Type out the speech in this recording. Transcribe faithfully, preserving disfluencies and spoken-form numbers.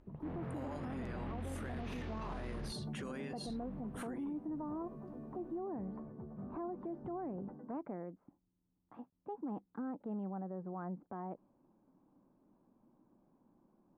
All hail, fresh, pious, joyous, but the most important free. Reason of all is yours. Tell us your story. Records. I think my aunt gave me one of those once, but